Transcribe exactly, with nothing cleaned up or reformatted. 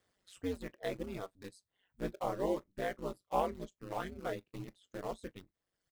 exquisite agony of this, with a roar that was almost lion-like in its ferocity.